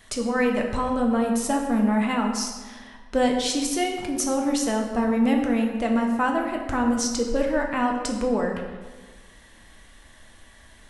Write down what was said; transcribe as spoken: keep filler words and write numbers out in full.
to worry that Paula might suffer in our house, but she soon consoled herself by remembering that my father had promised to put her out to board.